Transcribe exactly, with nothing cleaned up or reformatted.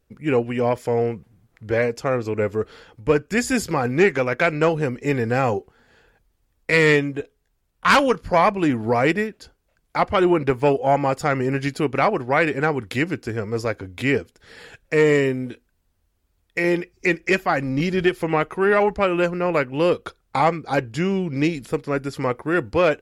you know, we off on bad terms or whatever, but this is my nigga. Like, I know him in and out. And I would probably write it. I probably wouldn't devote all my time and energy to it, but I would write it and I would give it to him as like a gift. And and and if I needed it for my career, I would probably let him know, like, look, I'm I do need something like this for my career, but